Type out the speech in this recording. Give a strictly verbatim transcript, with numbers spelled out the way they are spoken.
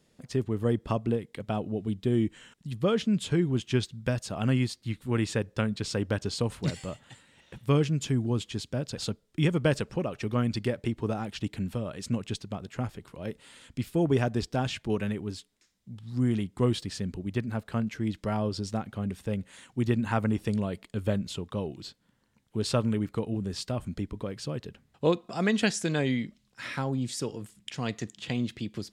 active. We're very public about what we do. Version two was just better. I know you, you've already said don't just say better software, but version two was just better. So you have a better product, you're going to get people that actually convert. It's not just about the traffic, right? Before we had this dashboard and it was really grossly simple. We didn't have countries, browsers, that kind of thing. We didn't have anything like events or goals. Where suddenly we've got all this stuff and people got excited. Well, I'm interested to know how you've sort of tried to change people's